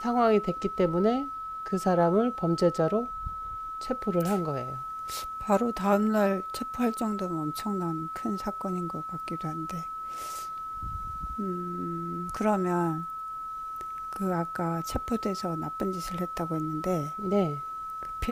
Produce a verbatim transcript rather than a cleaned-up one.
상황이 됐기 때문에 그 사람을 범죄자로 체포를 한 거예요. 바로 다음날 체포할 정도면 엄청난 큰 사건인 것 같기도 한데 음, 그러면 그 아까 체포돼서 나쁜 짓을 했다고 했는데 네. 그